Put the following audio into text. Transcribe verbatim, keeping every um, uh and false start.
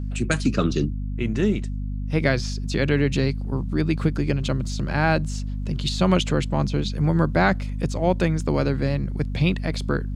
Betty comes in. Indeed. Hey guys, it's your editor Jake. We're really quickly going to jump into some ads. Thank you so much to our sponsors. And when we're back, it's all things the Weather Vane with paint expert